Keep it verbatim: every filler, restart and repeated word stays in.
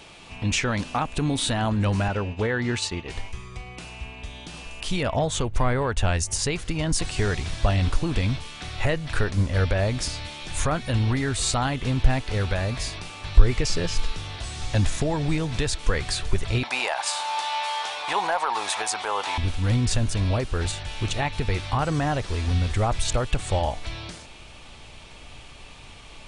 ensuring optimal sound no matter where you're seated. Kia also prioritized safety and security by including head curtain airbags, front and rear side impact airbags, brake assist, and four-wheel disc brakes with A B S. You'll never lose visibility with rain-sensing wipers, which activate automatically when the drops start to fall.